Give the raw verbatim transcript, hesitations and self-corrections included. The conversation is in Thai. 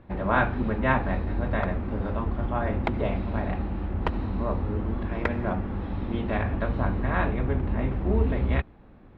แต่ว่าคือมันยากแหละเข้าใจแหละคือก็ต้องค่อยๆชี้แจงเข้าไปแหละเพราะแบบคือไทยมันแบบมีแต่ตำสั่งหน้าอะไรเงี้ยเป็นไทยฟู้ดอะไรเงี้ย